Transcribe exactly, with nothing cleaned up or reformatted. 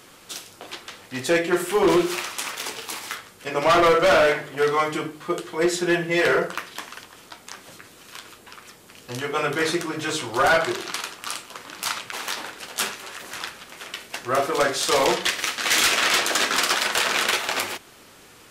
You take your food in the Mylar bag, you're going to put, place it in here, and you're going to basically just wrap it. Wrap it like so.